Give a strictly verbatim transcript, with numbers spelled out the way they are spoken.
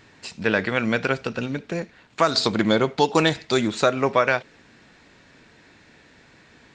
de la que el metro es totalmente falso. Primero, poco honesto y usarlo para